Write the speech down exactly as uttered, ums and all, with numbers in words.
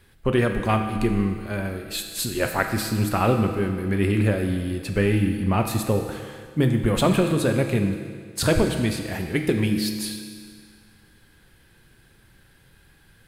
på det her program igennem, øh, ja faktisk siden vi startede med, med det hele her i, tilbage i, i marts sidste år. Men vi bliver jo samtidig også nødt til at anerkende, trepointsmæssigt er han jo ikke den mest